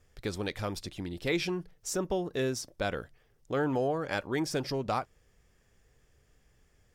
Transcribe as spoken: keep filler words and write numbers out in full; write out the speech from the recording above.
Because when it comes to communication, simple is better. Learn more at ring central dot com.